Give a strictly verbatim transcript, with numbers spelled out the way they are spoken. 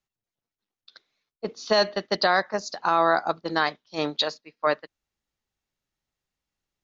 It's said that the darkest hour of the night came just before the